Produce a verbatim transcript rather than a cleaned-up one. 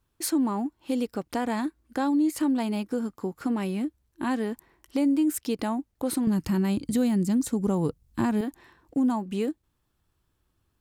बे समाव हेलिकप्तारा गावनि सामलायनाय गोहोखौ खोमायो आरो लेन्दिं स्किदआव गसंना थानाय जयानजों सौग्रावो, आरो उनाव बियो